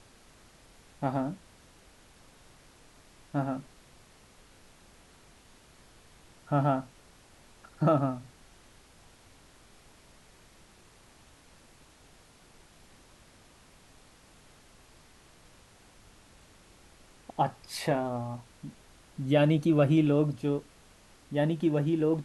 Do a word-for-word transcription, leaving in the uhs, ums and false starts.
हाँ हाँ। हाँ हाँ। हाँ हाँ। हाँ हाँ। अच्छा। यानी कि वही लोग जो यानी कि वही लोग